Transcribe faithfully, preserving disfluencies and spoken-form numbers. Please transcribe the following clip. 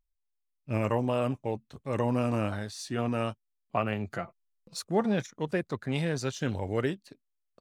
román od Ronana Hessiona Panenka. Skôr než o tejto knihe začnem hovoriť,